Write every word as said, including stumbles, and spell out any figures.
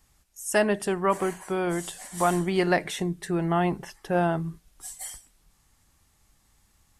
Senator Robert Byrd won re-election to a ninth term.